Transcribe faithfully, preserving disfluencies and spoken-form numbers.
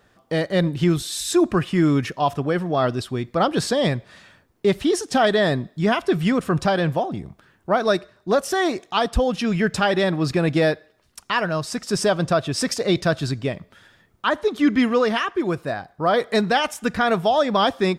and, and he was super huge off the waiver wire this week. But I'm just saying, if he's a tight end, you have to view it from tight end volume, right? Like, let's say I told you your tight end was going to get, I don't know, six to seven touches, six to eight touches a game. I think you'd be really happy with that, right? And that's the kind of volume I think